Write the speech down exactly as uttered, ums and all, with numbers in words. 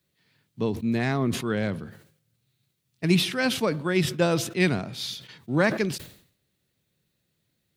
both now and forever. And he stressed what grace does in us. Reconcile